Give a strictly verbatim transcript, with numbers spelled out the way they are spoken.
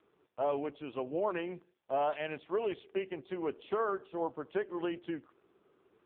uh, which is a warning, uh, and it's really speaking to a church, or particularly to